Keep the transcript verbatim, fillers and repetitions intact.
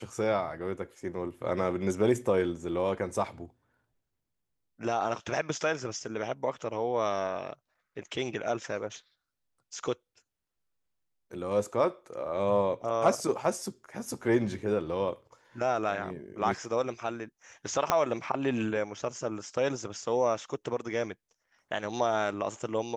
شخصية عجبتك في سين وولف؟ انا بالنسبة لي ستايلز اللي هو كان صاحبه. لا انا كنت بحب ستايلز، بس اللي بحبه اكتر هو الكينج الالفا يا باشا، سكوت. اللي هو سكوت، اه اه. حاسه حاسه حاسه كرينج كده اللي هو لا لا يا يعني عم، بالعكس، مش. ده هو اللي محلل الصراحه، هو اللي محلل مسلسل ستايلز، بس هو سكوت برضه جامد. يعني هما اللقطات اللي هم